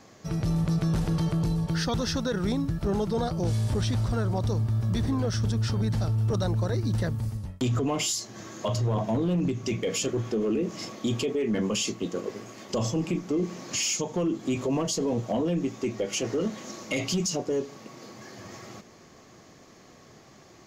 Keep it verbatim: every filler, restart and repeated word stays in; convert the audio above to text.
সদস্যদের ঋণ, প্রণোদনা ও প্রশিক্ষণের মতো বিভিন্ন সুযোগ সুবিধা প্রদান করে ইক্যাব। ই কমার্স অথবা অনলাইন ভিত্তিক ব্যবসা করতে হলে ইক্যাবের মেম্বারশিপ নিতে হবে। তখন কিন্তু সকল ই কমার্স এবং অনলাইন ভিত্তিক ব্যবসাটা একই ছাদের